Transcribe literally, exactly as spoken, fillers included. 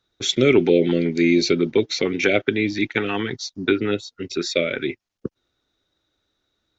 Most notable among these are the books on Japanese economics, business, and society.